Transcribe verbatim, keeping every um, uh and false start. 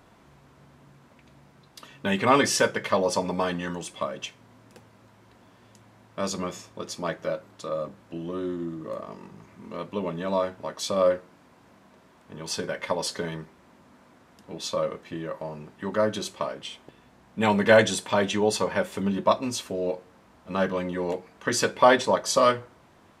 Now you can only set the colours on the main numerals page. Azimuth, let's make that uh, blue, um, uh, blue and yellow, like so. And you'll see that colour scheme also appear on your gauges page. Now on the gauges page you also have familiar buttons for enabling your preset page, like so.